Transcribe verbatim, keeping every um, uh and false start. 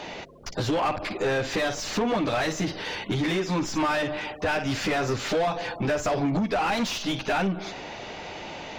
So ab äh, Vers fünfunddreißig, ich lese uns mal da die Verse vor und das ist auch ein guter Einstieg dann.